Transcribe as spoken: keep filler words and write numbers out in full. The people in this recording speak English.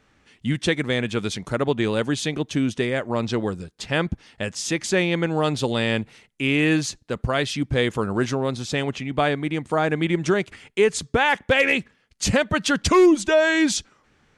You take advantage of this incredible deal every single Tuesday at Runza, where the temp at six a.m. in Runzaland is the price you pay for an original Runza sandwich, and you buy a medium fry and a medium drink. It's back, baby! Temperature Tuesdays!